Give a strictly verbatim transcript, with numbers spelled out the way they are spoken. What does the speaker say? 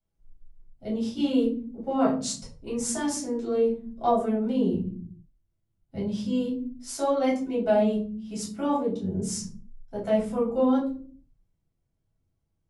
and he watched incessantly over me, and he so led me by his providence that I forgot